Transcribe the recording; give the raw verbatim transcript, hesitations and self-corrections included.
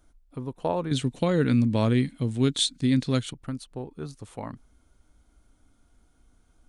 of the qualities required in the body of which the intellectual principle is the form.